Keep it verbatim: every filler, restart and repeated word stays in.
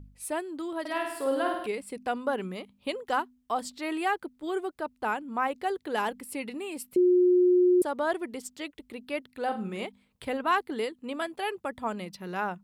सन दू हजार सोलह के सितम्बरमे हिनका ऑस्ट्रेलियाक पूर्व कप्तान माइकल क्लार्क सिडनी स्थित सबअर्व डिस्ट्रिक्ट क्रिकेट क्लबमे खेलबाक लेल निमन्त्रण पठौने छलाह।